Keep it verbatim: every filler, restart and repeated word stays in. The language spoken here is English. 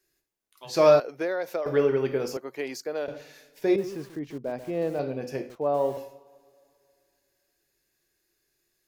So uh, there I felt really, really good. I was like, okay, he's going to phase his creature back in. I'm going to take twelve.